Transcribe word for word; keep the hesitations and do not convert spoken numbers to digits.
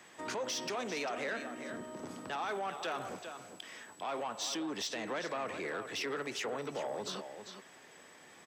Folks, join me out here. Now I want um, I want Sue to stand right about here because you're going to be throwing the balls.